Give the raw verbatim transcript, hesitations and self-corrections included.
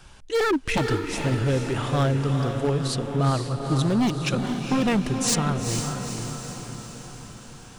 The impudence! They heard behind them the voice of Marwa Kuzminichuk, who had entered silently.